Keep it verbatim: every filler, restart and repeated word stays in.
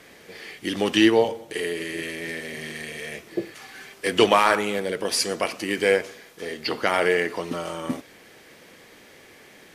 Il motivo è, è domani e nelle prossime partite è giocare con